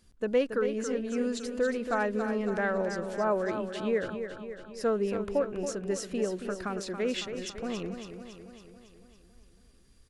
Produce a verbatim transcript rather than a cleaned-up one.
The bakeries have used thirty-five million barrels of flour each year, so the importance of this field for conservation is plain.